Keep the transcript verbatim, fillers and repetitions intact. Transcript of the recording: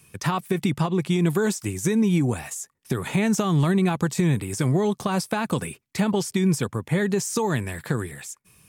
the top fifty public universities in the U S Through hands-on learning opportunities and world-class faculty, Temple students are prepared to soar in their careers.